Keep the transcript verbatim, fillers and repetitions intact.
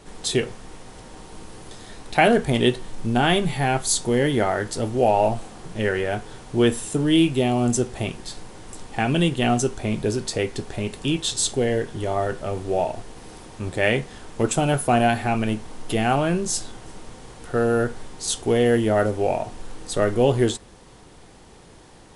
two. Tyler painted nine half square yards of wall area with three gallons of paint. How many gallons of paint does it take to paint each square yard of wall? Okay, we're trying to find out how many gallons per square yard of wall. So our goal here is